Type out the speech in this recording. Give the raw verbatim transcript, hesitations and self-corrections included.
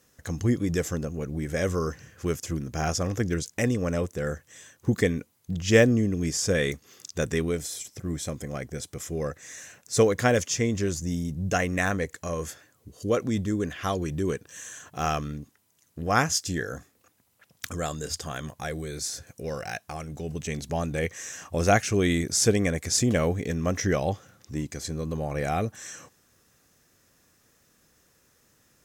completely different than what we've ever lived through in the past. I don't think there's anyone out there who can genuinely say that they lived through something like this before. So it kind of changes the dynamic of what we do and how we do it. Um, last year, around this time, I was, or at, on Global James Bond Day, I was actually sitting in a casino in Montreal, the Casino de Montréal,